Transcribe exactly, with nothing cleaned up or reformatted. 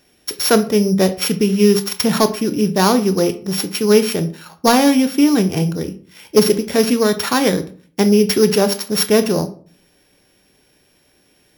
something that should be used to help you evaluate the situation. Why are you feeling angry? Is it because you are tired and need to adjust the schedule?